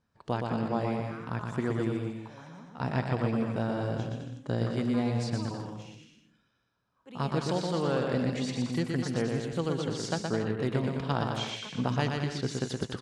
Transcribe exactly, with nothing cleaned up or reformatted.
black and white are clearly echoing the, the yin-yang symbol. Uh, there's also a, an interesting difference there. These pillars are separated, they don't touch, and the High Priestess sits between.